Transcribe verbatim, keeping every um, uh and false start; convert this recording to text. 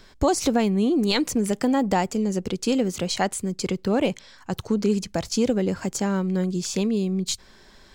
После войны немцам законодательно запретили возвращаться на территории, откуда их депортировали, хотя многие семьи мечтали.